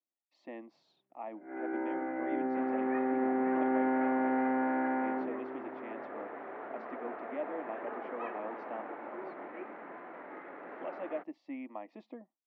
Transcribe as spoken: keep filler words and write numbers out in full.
since I have been married, or even since I, you know, my wife met. And so this was a chance for us to go together, and I got to show her my old stomping grounds. Plus, I got to see my sister